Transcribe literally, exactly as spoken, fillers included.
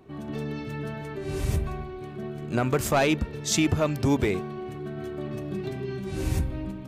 Number five, Shibham Dubey.